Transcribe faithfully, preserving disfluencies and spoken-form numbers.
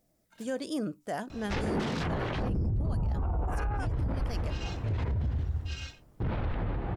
Det gör det inte, men vi har en regnbåge. Så det kan jag tänka på.